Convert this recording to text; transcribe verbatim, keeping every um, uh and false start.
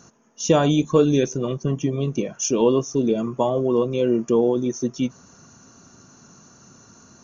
下伊科列茨农村居民点是俄罗斯联邦沃罗涅日州利斯基区所属的一个农村居民点。